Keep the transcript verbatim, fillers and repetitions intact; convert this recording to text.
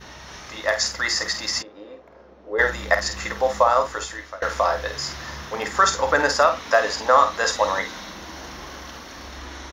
the X three sixty C D where the executable file for Street Fighter five is. When you first open this up, that is not this one right here.